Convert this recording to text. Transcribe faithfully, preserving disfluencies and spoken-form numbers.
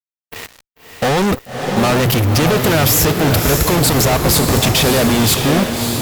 On mal nejakých devätnásť sekúnd pred koncom zápasu proti Čeliabinsku